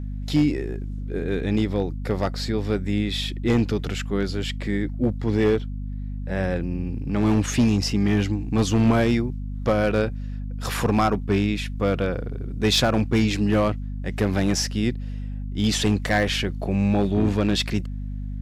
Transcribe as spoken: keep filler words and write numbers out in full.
que a nível Cavaco Silva diz, entre outras coisas, que o poder uh, não é um fim em si mesmo, mas um meio para reformar o país, para deixar um país melhor a quem vem a seguir, e isso encaixa como uma luva nas críticas